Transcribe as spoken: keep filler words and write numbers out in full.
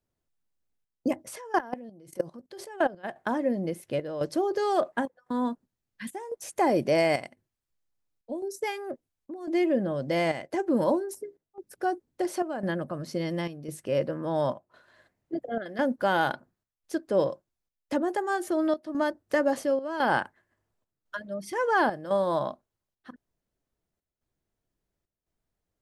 いや、シャワーあるんですよ。ホットシャワーがあるんですけど、ちょうど、あの、火山地帯で温泉も出るので、多分温泉を使ったシャワーなのかもしれないんですけれども、ただ、なんか、ちょっと、たまたまその泊まった場所は、あの、シャワーの、は